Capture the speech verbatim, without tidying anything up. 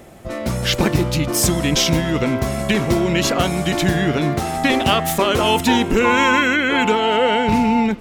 Spaghetti zu den Schnüren, den Honig an die Türen, den Abfall auf die Böden.